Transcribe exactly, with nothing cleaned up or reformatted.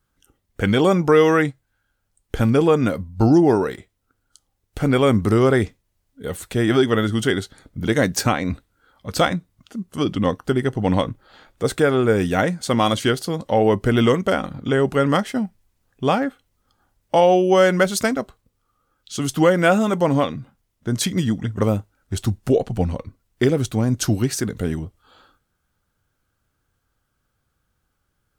Penillon Brewery. Penillon Brewery. Penillon Brewery. Okay, jeg ved ikke, hvordan det skal udtales, men det ligger i Tegn. Og Tegn, det ved du nok, det ligger på Bornholm. Der skal jeg, som Anders Fjeldsted, og Pelle Lundberg lave Brian Mørk Show live. Og en masse stand-up. Så hvis du er i nærheden af Bornholm den tiende juli, ved du hvad, hvis du bor på Bornholm, eller hvis du er en turist i den periode,